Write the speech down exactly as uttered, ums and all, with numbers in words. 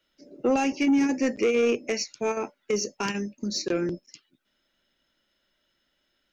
Like any other day as far as I'm concerned.